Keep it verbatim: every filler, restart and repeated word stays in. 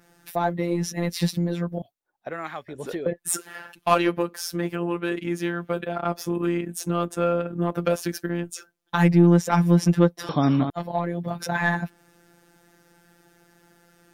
five days, and it's just miserable. I don't know how people do it. Audiobooks make it a little bit easier, but yeah, absolutely, it's not uh, not the best experience. I do listen. I've listened to a ton of audiobooks. I have.